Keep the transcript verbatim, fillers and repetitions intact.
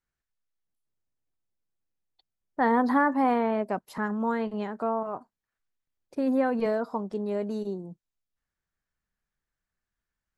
แต่ถ้าแพกับช้างม้อยอย่างเงี้ยก็ที่เที่ยวเยอะของกินเยอะดี